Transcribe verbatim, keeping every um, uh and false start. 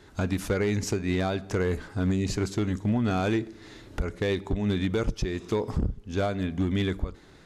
a differenza di altre amministrazioni comunali, perché il comune di Berceto già nel duemilaquattordici